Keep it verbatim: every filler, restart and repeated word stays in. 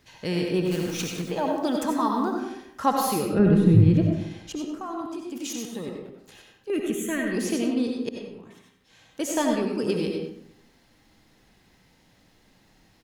e, evleri bu şekilde. Yani bunların tamamını kapsıyor, öyle söyleyelim. Şimdi kanun teklifi şunu söylüyor. Diyor ki sen diyor senin bir evin var ve sen diyor bu evi